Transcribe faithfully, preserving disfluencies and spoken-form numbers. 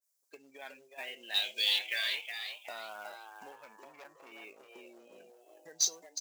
kinh doanh hay là về cái uh, mô hình kinh doanh thì, thì hên xui.